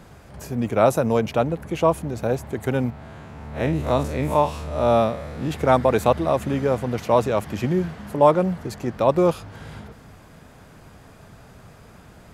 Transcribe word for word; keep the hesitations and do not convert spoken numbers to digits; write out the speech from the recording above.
In Nigras einen neuen Standard geschaffen. Das heißt, wir können ganz einfach äh, nicht krambare Sattelauflieger von der Straße auf die Schiene verlagern. Das geht dadurch,